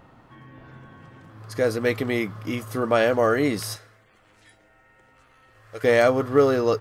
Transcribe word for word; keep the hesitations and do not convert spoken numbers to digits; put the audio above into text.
These guys are making me eat through my M R Es. Okay, I would really look,